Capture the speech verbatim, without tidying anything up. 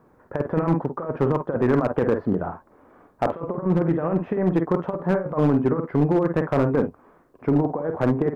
베트남 국가주석 자리를 맡게 됐습니다. 앞서 또름서 기장은 취임 직후 첫 해외 방문지로 중국을 택하는 등 중국과의 관계